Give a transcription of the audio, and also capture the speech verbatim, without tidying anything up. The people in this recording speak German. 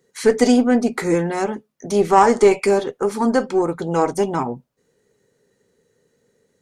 vertrieben die Kölner die Waldecker von der Burg Nordenau.